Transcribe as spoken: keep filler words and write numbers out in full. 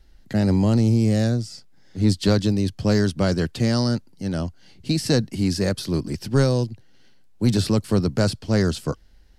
kind of money he has. He's judging these players by their talent, you know. He said he's absolutely thrilled. We just look for the best players for